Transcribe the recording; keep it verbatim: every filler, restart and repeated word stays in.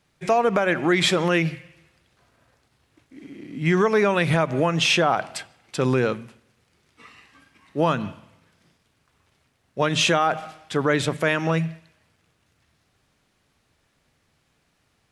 thought about it recently. You really only have one shot to live. One. One shot to raise a family.